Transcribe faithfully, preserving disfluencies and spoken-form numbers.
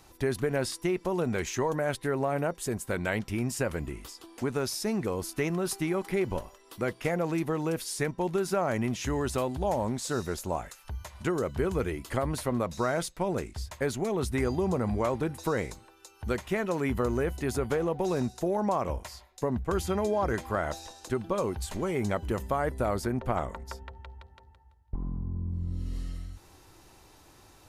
has been a staple in the Shoremaster lineup since the nineteen seventies. With a single stainless steel cable, the cantilever lift's simple design ensures a long service life. Durability comes from the brass pulleys as well as the aluminum welded frame. The cantilever lift is available in four models, from personal watercraft to boats weighing up to five thousand pounds.